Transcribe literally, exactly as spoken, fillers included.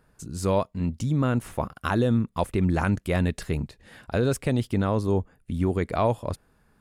Sorten, die man vor allem auf dem Land gerne trinkt. Also das kenne ich genauso wie Jorik auch aus